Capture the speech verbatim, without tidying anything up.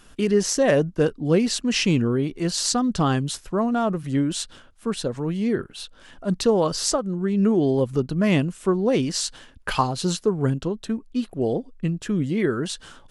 It is said that lace machinery is sometimes thrown out of use for several years, until a sudden renewal of the demand for lace causes the rental to equal, in two years,